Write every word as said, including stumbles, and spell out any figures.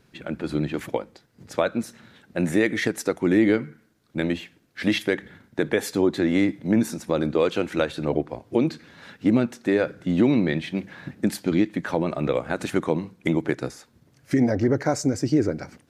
ein persönlicher Freund. Zweitens, ein sehr geschätzter Kollege, nämlich schlichtweg der beste Hotelier, mindestens mal in Deutschland, vielleicht in Europa. Und jemand, der die jungen Menschen inspiriert wie kaum ein anderer. Herzlich willkommen, Ingo Peters. Vielen Dank, lieber Carsten, dass ich hier sein darf.